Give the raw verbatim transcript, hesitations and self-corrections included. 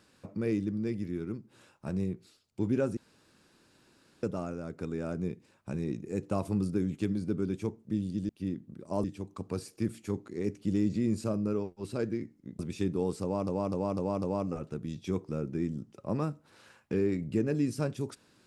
yapma eğilimine giriyorum. Hani bu biraz da alakalı yani hani etrafımızda ülkemizde böyle çok bilgili ki al çok kapasitif çok etkileyici insanlar olsaydı bir şey de olsa var da var da var da var da varlar tabii hiç yoklar değil ama e, genel insan çok